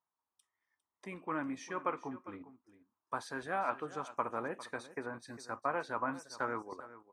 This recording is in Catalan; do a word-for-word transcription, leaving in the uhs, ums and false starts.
Tinc una missió per complir: passejar a tots els pardalets que es queden sense pares abans de saber volar.